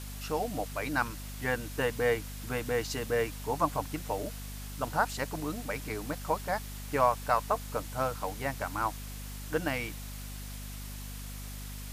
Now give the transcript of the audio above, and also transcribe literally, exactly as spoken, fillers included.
số một bảy năm trên T B V B C B của Văn phòng Chính phủ, Đồng Tháp sẽ cung ứng bảy triệu mét khối cát cho cao tốc Cần Thơ - Hậu Giang - Cà Mau. Đến nay,